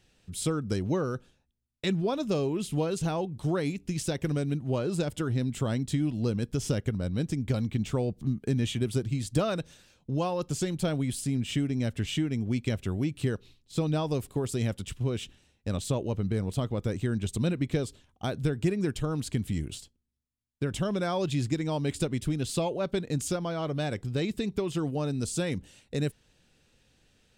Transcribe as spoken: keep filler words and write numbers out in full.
absurd they were. And one of those was how great the Second Amendment was after him trying to limit the Second Amendment and gun control initiatives that he's done, while at the same time we've seen shooting after shooting week after week here. So now, of course, they have to push an assault weapon ban. We'll talk about that here in just a minute because uh, they're getting their terms confused. Their terminology is getting all mixed up between assault weapon and semi-automatic. They think those are one and the same. And if